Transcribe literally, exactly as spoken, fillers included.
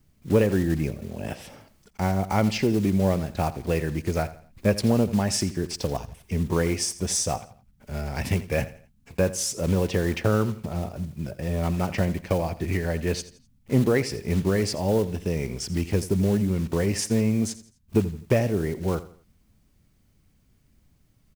whatever you're dealing with. Uh, I'm sure there'll be more on that topic later because I that's one of my secrets to life. Embrace the suck. Uh, I think that that's a military term, uh, and I'm not trying to co-opt it here. I just embrace it. Embrace all of the things, because the more you embrace things, the better it works.